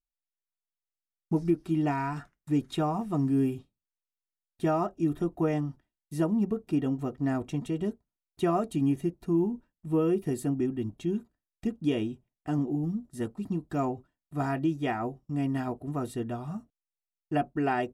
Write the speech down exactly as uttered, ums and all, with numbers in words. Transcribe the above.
Một điều kỳ lạ về chó và người. Chó yêu thói quen, giống như bất kỳ động vật nào trên trái đất. Chó chỉ như thích thú với thời gian biểu định trước, thức dậy, ăn uống, giải quyết nhu cầu và đi dạo ngày nào cũng vào giờ đó. Lặp lại